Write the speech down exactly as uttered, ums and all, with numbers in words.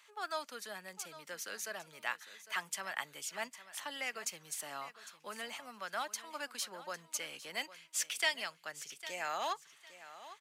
번호 도전하는 재미도 쏠쏠합니다. 당첨은 안 되지만 설레고 재밌어요. 오늘 행운번호 천구백구십오 번째에게는 스키장 이용권 드릴게요.